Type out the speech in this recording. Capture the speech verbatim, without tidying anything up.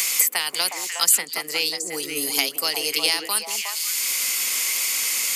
tárlat a Szentendrei Új Műhely Galériában.